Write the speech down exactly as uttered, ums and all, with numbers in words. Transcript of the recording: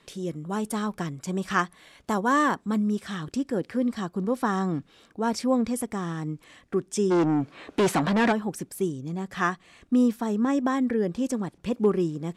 เทียนไหว้เจ้ากันใช่ไหมคะแต่ว่ามันมีข่าวที่เกิดขึ้นค่ะคุณผู้ฟังว่าช่วงเทศกาลตรุษจีนปีสองพันห้าร้อยหกสิบสี่เนี่ยนะคะมีไฟไหม้บ้านเรือนที่จังหวัดเพชรบุรีนะ